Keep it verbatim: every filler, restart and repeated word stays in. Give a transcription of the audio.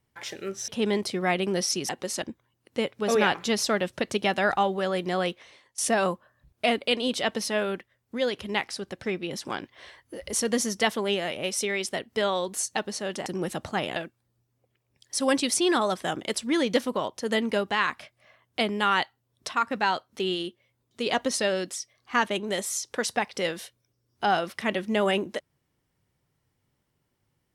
actions came into writing this season episode. That was oh, not yeah. just sort of put together all willy-nilly. So, and, and each episode really connects with the previous one. So this is definitely a, a series that builds episodes and with a plan. So once you've seen all of them, it's really difficult to then go back and not talk about the the episodes having this perspective of kind of knowing that